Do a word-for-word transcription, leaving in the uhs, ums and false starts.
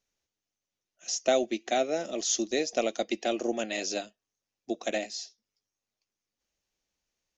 Està ubicada al sud-est de la capital romanesa, Bucarest.